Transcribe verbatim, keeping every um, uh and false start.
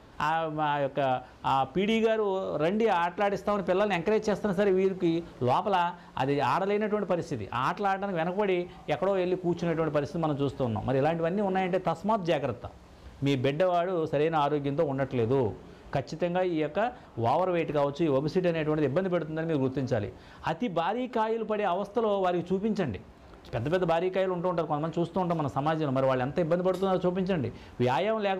మా యొక్క పీడీ గారు రండి ఆటలాడిస్తామని పిల్లల్ని ఎంకరేజ్ చేస్తున్నా సరే వీరికి లోపల అది ఆడలేనటువంటి పరిస్థితి, ఆటలు ఆడడానికి వెనకబడి ఎక్కడో వెళ్ళి కూర్చునేటువంటి పరిస్థితి మనం చూస్తూ ఉన్నాం. మరి ఇలాంటివన్నీ ఉన్నాయంటే తస్మాత్ జాగ్రత్త, మీ బిడ్డవాడు సరైన ఆరోగ్యంతో ఉండట్లేదు, ఖచ్చితంగా ఈ యొక్క ఓవర్ వెయిట్ కావచ్చు, ఈ ఒబెసిటీ అనేటువంటిది ఇబ్బంది పెడుతుందని మీరు గుర్తించాలి. అతి భారీ కాయలు పడే అవస్థలో వారికి చూపించండి. పెద్ద పెద్ద భారీ కాయలు ఉంటూ ఉంటారు కొంతమంది చూస్తూ ఉంటాం మన సమాజంలో, మరి వాళ్ళు ఎంత ఇబ్బంది పడుతున్నారో చూపించండి. వ్యాయామం లేకపోతే